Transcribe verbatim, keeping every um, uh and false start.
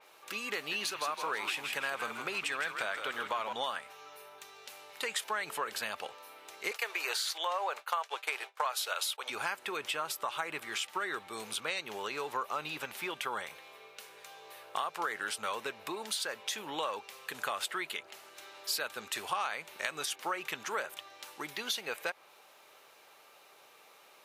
Speed and ease of operation can have a major impact on your bottom line. Take spraying, for example. It can be a slow and complicated process when you have to adjust the height of your sprayer booms manually over uneven field terrain. Operators know that booms set too low can cause streaking. Set them too high, and the spray can drift, reducing effect.